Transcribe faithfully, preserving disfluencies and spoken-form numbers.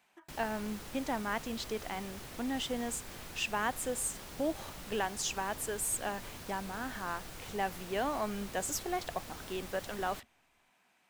Ähm, hinter Martin steht ein wunderschönes, schwarzes, hochglanzschwarzes äh, Yamaha-Klavier, um das es vielleicht auch noch gehen wird im Laufe